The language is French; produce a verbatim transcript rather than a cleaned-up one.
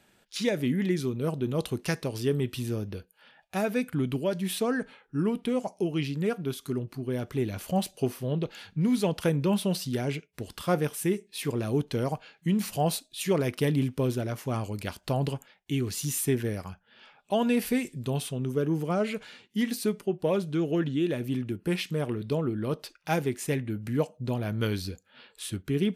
qui avait eu les honneurs de notre quatorzième épisode. Avec Le droit du sol, l'auteur originaire de ce que l'on pourrait appeler la France profonde nous entraîne dans son sillage pour traverser sur la hauteur une France sur laquelle il pose à la fois un regard tendre et aussi sévère. En effet, dans son nouvel ouvrage, il se propose de relier la ville de Pechmerle dans le Lot avec celle de Bure dans la Meuse. Ce périple